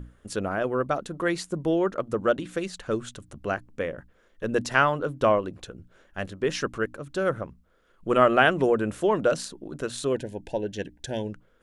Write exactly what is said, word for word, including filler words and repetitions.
and I were about to grace the board of the ruddy-faced host of the Black Bear in the town of Darlington and bishopric of Durham, when our landlord informed us, with a sort of apologetic tone,